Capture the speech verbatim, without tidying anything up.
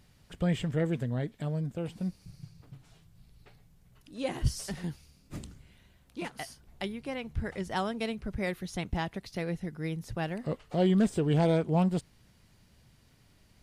Explanation for everything, right, Ellen Thurston? Yes. Yes. Are you getting? Per- is Ellen getting prepared for Saint Patrick's Day with her green sweater? Oh, oh you missed it. We had a long. Dis-